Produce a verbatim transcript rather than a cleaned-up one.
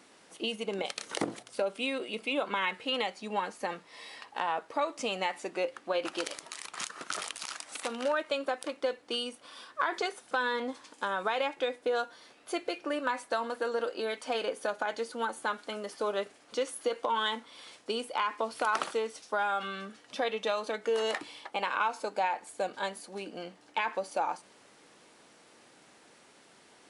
It's easy to mix. So if you if you don't mind peanuts, you want some uh, protein, that's a good way to get it. Some more things I picked up. These are just fun. Uh, right after a fill, typically my stomach's a little irritated, so if I just want something to sort of just sip on, these apple sauces from Trader Joe's are good. And I also got some unsweetened applesauce.